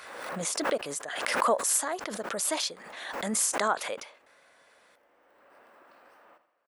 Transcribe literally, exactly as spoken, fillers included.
Mister Bickersdyke caught sight of the procession and started.